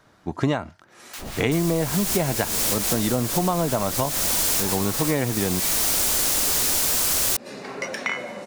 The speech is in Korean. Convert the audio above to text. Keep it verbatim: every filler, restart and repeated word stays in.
뭐 그냥 매일매일 함께 하자. 어떤 이런 소망을 담아서 저희가 오늘 소개를 해드렸는데